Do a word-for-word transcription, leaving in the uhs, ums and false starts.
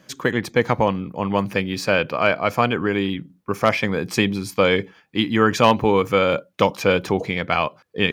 Just quickly to pick up on on one thing you said, I, I find it really refreshing that it seems as though your example of a doctor talking about, you know,